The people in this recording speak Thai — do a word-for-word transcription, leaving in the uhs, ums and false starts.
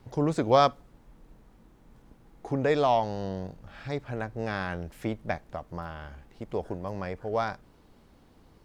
คุณรู้สึกว่าคุณได้ลองให้พนักงานฟีดแบ็กกลับมาที่ตัวคุณบ้างไหมเพราะว่า